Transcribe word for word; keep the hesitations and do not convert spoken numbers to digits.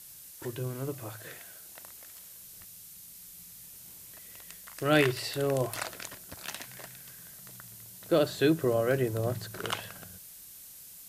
We'll do another pack. Right, so got a super already though, that's good.